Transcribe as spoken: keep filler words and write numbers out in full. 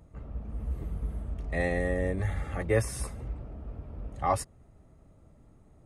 And I guess I'll